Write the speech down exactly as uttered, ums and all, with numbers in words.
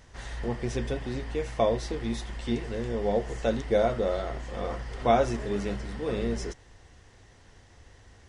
Uma percepção, inclusive, que é falsa, visto que, né, o álcool está ligado a, a quase trezentas doenças.